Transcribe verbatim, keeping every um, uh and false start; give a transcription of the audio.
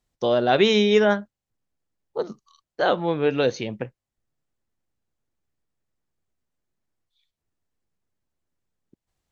toda la vida. Pues, vamos a ver lo de siempre.